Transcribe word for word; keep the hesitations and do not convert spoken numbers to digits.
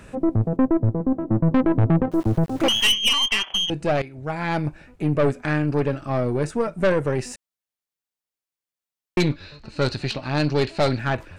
The day, RAM in both Android and iOS were very, very similar. The first official Android phone had